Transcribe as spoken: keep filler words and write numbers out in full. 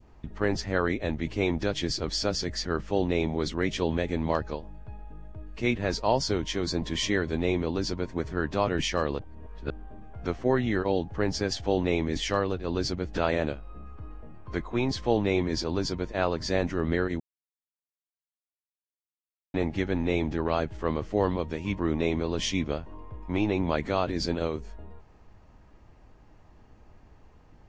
Prince Harry and became Duchess of Sussex. Her full name was Rachel Meghan Markle. Kate has also chosen to share the name Elizabeth with her daughter Charlotte. The four-year-old princess' full name is Charlotte Elizabeth Diana. The Queen's full name is Elizabeth Alexandra Mary, and given name derived from a form of the Hebrew name Elisheva, meaning my God is an oath.